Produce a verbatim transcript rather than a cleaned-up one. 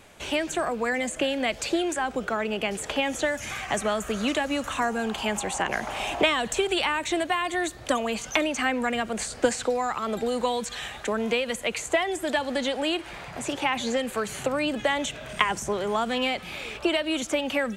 Cancer awareness game that teams up with Guarding Against Cancer, as well as the U W Carbone Cancer Center. Now, to the action, the Badgers don't waste any time running up the score on the Blue Golds. Jordan Davis extends the double-digit lead as he cashes in for three. The bench absolutely loving it. U W just taking care of